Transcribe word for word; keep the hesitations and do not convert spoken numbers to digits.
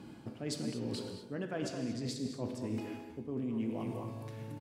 replacement doors, renovating an existing property or building a new one.